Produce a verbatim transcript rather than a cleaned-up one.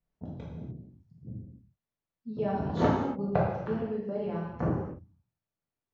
Я хочу выбрать первый вариант.